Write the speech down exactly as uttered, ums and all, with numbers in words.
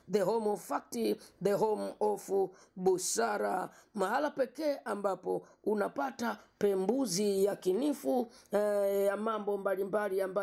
the home of fact, the home of busara, mahala pekee ambapo unapata pembuzi yakinifu eh, ya mambo mbalimbali ambayo